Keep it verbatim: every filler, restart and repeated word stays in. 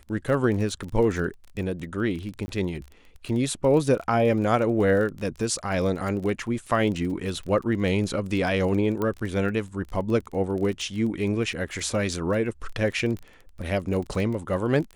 Recovering his composure in a degree, he continued, "Can you suppose that I am not aware that this island on which we find you is what remains of the Ionian representative republic over which you English exercise the right of protection but have no claim of government?